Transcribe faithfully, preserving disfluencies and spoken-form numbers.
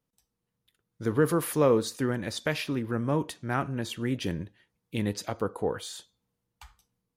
The river flows through an especially remote mountainous region in its upper course.